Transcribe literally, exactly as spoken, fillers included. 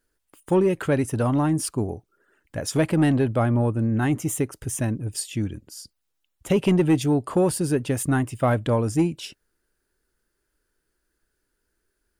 fully accredited online school that's recommended by more than ninety-six percent of students. Take individual courses at just ninety-five dollars each.